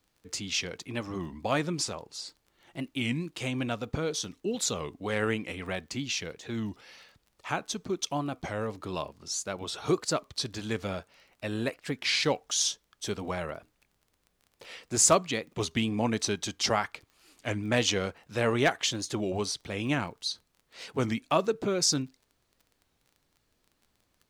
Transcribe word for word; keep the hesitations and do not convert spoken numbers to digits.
t-shirt in a room by themselves, and in came another person also wearing a red t-shirt who had to put on a pair of gloves that was hooked up to deliver electric shocks to the wearer. The subject was being monitored to track and measure their reactions to what was playing out. When the other person